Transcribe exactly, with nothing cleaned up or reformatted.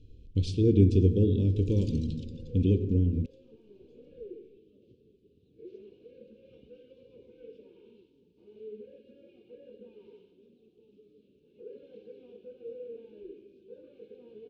I slid into the vault-like apartment and looked round.